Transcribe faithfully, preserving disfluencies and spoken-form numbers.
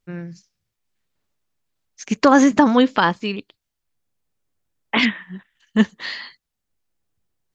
Mm, Es que todas están muy fácil.